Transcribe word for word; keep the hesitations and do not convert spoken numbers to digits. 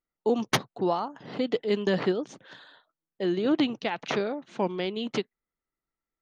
Umpqua hid in the hills, eluding capture for many